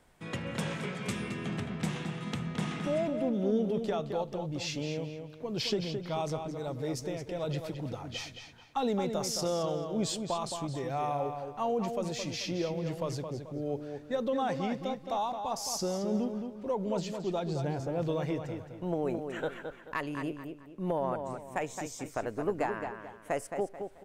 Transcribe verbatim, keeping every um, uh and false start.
Todo mundo que adota um bichinho, quando chega em casa a primeira vez, tem aquela dificuldade. Alimentação, o espaço ideal, aonde fazer xixi, aonde fazer cocô. E a dona Rita está passando por algumas dificuldades nessa, né, dona Rita? Muito. A Lili morde, faz xixi fora do lugar, faz cocô